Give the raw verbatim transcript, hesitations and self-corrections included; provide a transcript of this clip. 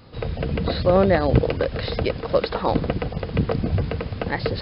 Slowing down a little bit because she's getting close to home. That's just